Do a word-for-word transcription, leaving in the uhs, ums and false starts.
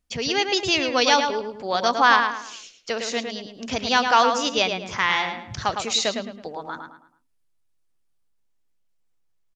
求，因为毕竟如果要读博的话，就是你你肯定要高绩点，你才好去升博嘛。